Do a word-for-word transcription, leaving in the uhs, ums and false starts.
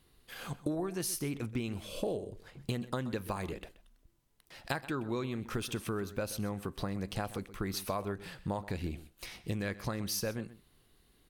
or the state of being whole and undivided. Actor William Christopher is best known for playing the Catholic priest Father Mulcahy in the acclaimed seven